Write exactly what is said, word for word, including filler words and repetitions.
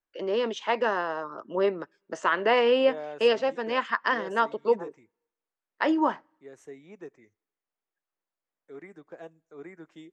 إن هي مش حاجة مهمة، بس عندها هي يا هي شايفة إن هي سيدة حقها يا إنها تطلبه. سيدتي أيوه. يا سيدتي، أريدك أن أريدك